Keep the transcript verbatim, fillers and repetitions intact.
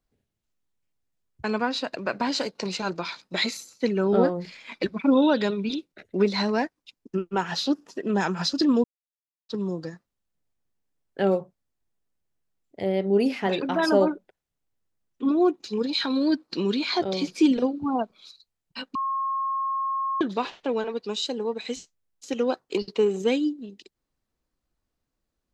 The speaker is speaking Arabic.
أنا باعشق ب باعشق التمشية على البحر، باحس اللي هو آه. البحر وهو جنبي والهوا مع صوت مع مع صوت الموج صوت الموجة. آه. آآ مُريحة باحب أنا للأعصاب. بر موت، مُريحة موت، مُريحة آه. تحسّي اللي هو البحر وأنا باتمشى اللي هو باحس اللي هو أنت إزاي